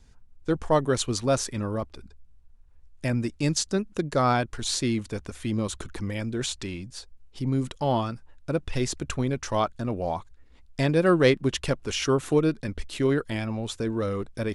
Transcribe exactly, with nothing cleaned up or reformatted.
their progress was less interrupted. And the instant the guide perceived that the females could command their steeds, he moved on at a pace between a trot and a walk, and at a rate which kept the sure-footed and peculiar animals they rode at a